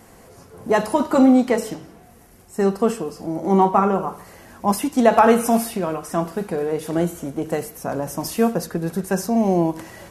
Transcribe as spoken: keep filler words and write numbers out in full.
Il y a trop de communication. C'est autre chose. On, on en parlera. Ensuite, il a parlé de censure. Alors, c'est un truc, les journalistes, ils détestent ça, la censure, parce que de toute façon, on,